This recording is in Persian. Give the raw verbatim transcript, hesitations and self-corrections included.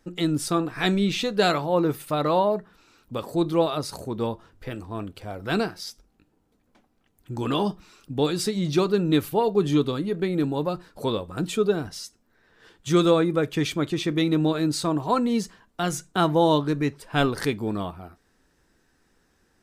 انسان همیشه در حال فرار و خود را از خدا پنهان کردن است. گناه باعث ایجاد نفاق و جدایی بین ما و خداوند شده است. جدایی و کشمکش بین ما انسان ها نیز از عواقب تلخ گناه است.